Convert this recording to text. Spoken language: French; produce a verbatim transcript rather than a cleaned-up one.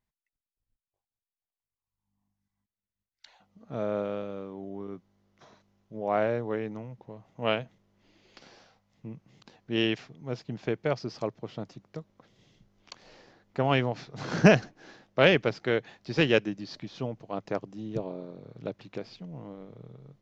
Euh, ou- ouais, ouais, non, quoi. Ouais. Mm. Mais f- moi, ce qui me fait peur, ce sera le prochain TikTok. Comment ils vont faire? Oui, parce que tu sais, il y a des discussions pour interdire euh, l'application. euh,